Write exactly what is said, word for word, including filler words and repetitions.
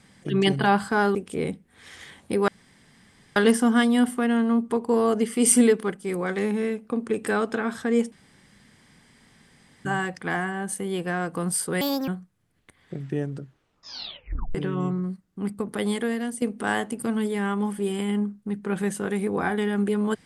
también entiendo. trabajado, así que igual esos años fueron un poco difíciles porque igual es complicado trabajar y estar a clase, llegaba con sueño, Entiendo. pero Y mm, mis compañeros eran simpáticos, nos llevábamos bien, mis profesores igual eran bien motivados.